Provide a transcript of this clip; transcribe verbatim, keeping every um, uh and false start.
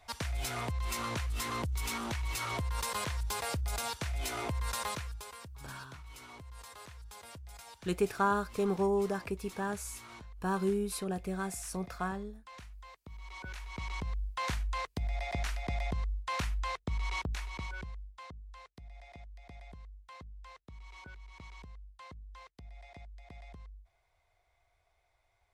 Le tétrarque émeraude Archétypas parut sur la terrasse centrale.